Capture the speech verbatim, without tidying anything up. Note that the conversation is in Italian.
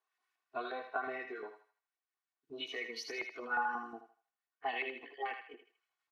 l'allerta meteo dice che è stretto a, a rientrarti